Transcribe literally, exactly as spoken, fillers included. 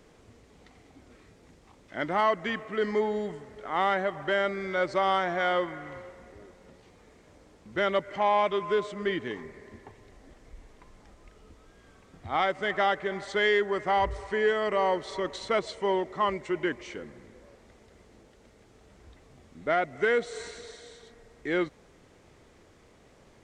And how deeply moved I have been as I have been a part of this meeting. I think I can say without fear of successful contradiction that this is